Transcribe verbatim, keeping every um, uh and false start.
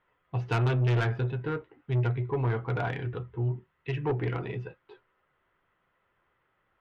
Aztán nagy lélegzetet vett, mint aki komoly akadályon jutott túl, és Bobbyra nézett.